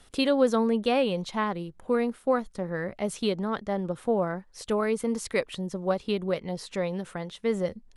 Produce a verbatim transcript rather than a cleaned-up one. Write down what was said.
Tito was only gay and chatty, pouring forth to her, as he had not done before, stories and descriptions of what he had witnessed during the French visit.